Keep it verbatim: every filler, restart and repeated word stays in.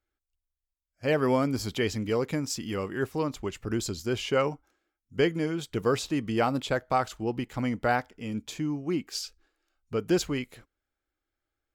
Hey everyone, this is Jason Gillikin, C E O of Earfluence, which produces this show. Big news, Diversity Beyond the Checkbox will be coming back in two weeks. But this week,